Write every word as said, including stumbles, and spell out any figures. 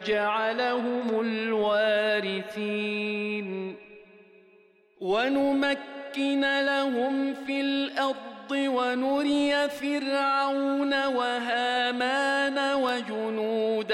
جعلهم الوارثين ونمكن لهم في الأرض ونري فرعون وهامان وجنود